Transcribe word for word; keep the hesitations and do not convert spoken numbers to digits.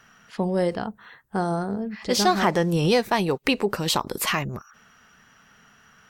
风味的。呃，上海的年夜饭有必不可少的菜吗？